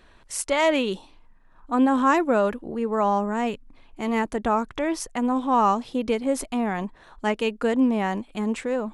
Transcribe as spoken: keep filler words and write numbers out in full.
Steady! On the high road we were all right, and at the doctor's and the hall he did his errand like a good man and true.